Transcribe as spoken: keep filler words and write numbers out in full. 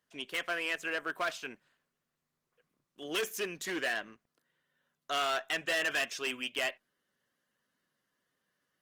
and you can't find the answer to every question, listen to them. Uh, and then eventually we get